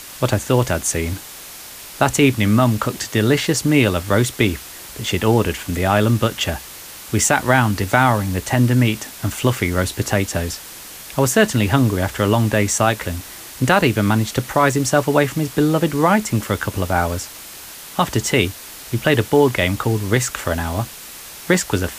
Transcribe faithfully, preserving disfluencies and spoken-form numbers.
what I thought I'd seen. That evening Mum cooked a delicious meal of roast beef that she'd ordered from the island butcher. We sat round devouring the tender meat and fluffy roast potatoes. I was certainly hungry after a long day's cycling, and Dad even managed to prise himself away from his beloved writing for a couple of hours. After tea, we played a board game called Risk for an hour. Risk was a